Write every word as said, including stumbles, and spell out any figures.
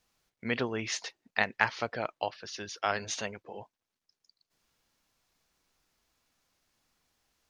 Middle East and Africa offices are in Singapore.